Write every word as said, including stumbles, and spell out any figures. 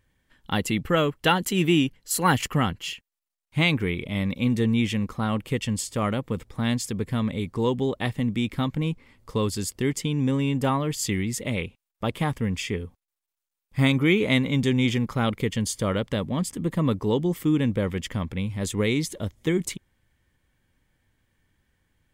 itpro.tv slash crunch. Hangry, an Indonesian cloud kitchen startup with plans to become a global F and B company, closes thirteen million dollars Series A, by Catherine Shu. Hangry, an Indonesian cloud kitchen startup that wants to become a global food and beverage company, has raised a thirteen